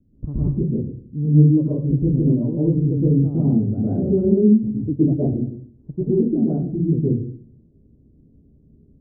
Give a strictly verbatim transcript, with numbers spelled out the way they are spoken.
passages. You know, you've got to sit in all at the same time, right? You know what I mean? Yes. Have you ever seen that T V show?